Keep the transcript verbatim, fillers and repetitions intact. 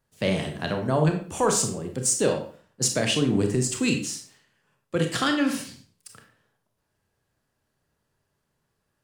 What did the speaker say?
fan. I don't know him personally, but still, especially with his tweets. But it kind of,